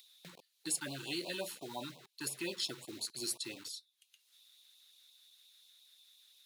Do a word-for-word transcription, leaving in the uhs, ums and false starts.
ist eine reelle Form des Geldschöpfungssystems.